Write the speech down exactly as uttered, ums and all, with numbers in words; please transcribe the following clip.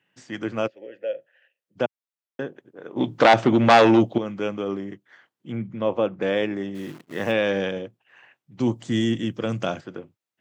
Descidas nas ruas da, da o tráfego maluco andando ali em Nova Delhi, é, do que ir para a Antártida.